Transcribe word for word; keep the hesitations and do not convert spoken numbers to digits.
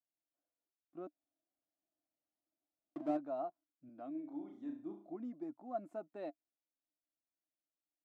ಪ್ರತಿದಾಗ ನಂಗೂ ಎದ್ದು ಕುಣಿಬೇಕು ಅನ್ಸತ್ತೆ.